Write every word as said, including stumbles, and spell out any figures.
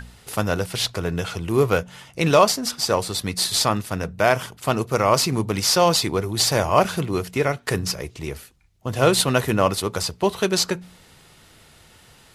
van hulle verskillende gelowe. En laasens gesels ons met Susan van der Berg van Operasie Mobilisasie oor hoe sy haar geloof deur haar kuns uitleef. Onthou, Sondagjoernaal is ook as 'n potgooi beskik